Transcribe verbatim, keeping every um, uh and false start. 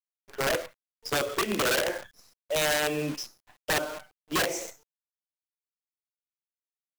correct? So I've been there, and but yes,